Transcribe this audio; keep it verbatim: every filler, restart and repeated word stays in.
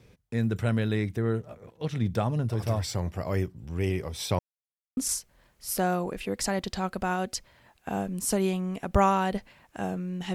in the Premier League. They were utterly dominant, I oh, thought. So impre- I really, I was so... So if you're excited to talk about um, studying abroad, um,